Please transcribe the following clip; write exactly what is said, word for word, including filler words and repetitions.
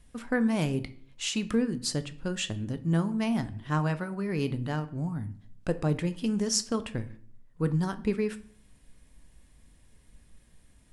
Of her maid, she brewed such a potion that no man, however wearied and outworn, but by drinking this philtre, would not be ref